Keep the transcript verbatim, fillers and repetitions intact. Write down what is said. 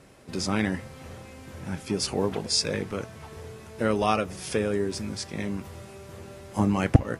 designer. And it feels horrible to say, but there are a lot of failures in this game on my part.